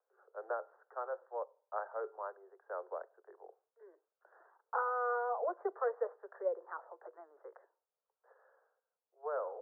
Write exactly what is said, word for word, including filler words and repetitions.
and that's kind of what I hope my music sounds like to people. Mm. Uh, what's your process for creating household techno music? Well,